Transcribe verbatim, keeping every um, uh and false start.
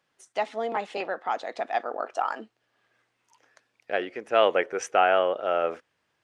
It's definitely my favorite project I've ever worked on. Yeah, you can tell like the style of